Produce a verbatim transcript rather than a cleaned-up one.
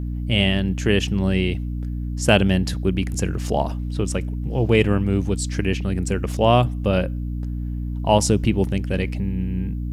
and traditionally sediment would be considered a flaw. So it's like a way to remove what's traditionally considered a flaw, but also people think that it can